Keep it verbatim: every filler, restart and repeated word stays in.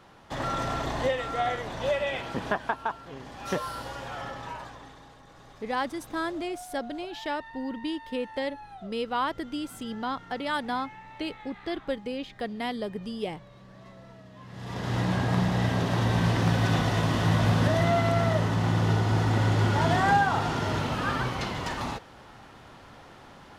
Get it, Daddy, get it! Rajasthan दे सभनें शा पूरबी खेतर मेवात दी सीमा हरियाणा ते उत्तर प्रदेश कन्नै लगदी ऐ।